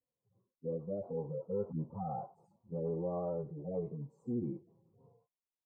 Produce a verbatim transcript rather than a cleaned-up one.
Their vessels are earthen pots, very large, white, and sweet.